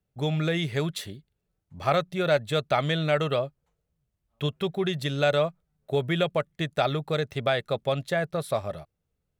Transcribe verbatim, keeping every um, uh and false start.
ଗୁମ୍‌ଲୈ ହେଉଛି ଭାରତୀୟ ରାଜ୍ୟ ତାମିଲନାଡୁର ତୂତୁକୁଡି ଜିଲ୍ଲାର କୋବିଲପଟ୍ଟୀ ତାଲୁକରେ ଥିବା ଏକ ପଞ୍ଚାୟତ ସହର ।